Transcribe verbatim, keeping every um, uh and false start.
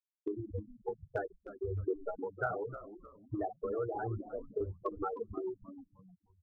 La corola ancha en forma de